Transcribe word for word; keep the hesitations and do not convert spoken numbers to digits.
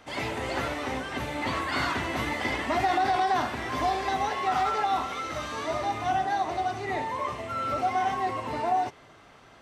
まだまだまだこんなもんじゃないだろう。この体をほどばきるこの体で体を